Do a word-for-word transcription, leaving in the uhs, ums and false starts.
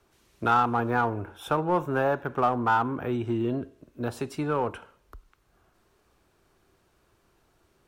Na, mae'n iawn. Sylwodd neb heblaw mam ei hun nes i ti ddod.